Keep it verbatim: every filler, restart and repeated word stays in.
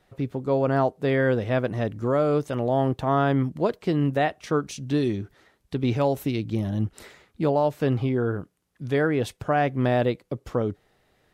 People going out there, they haven't had growth in a long time. What can that church do to be healthy again? And you'll often hear various pragmatic approaches.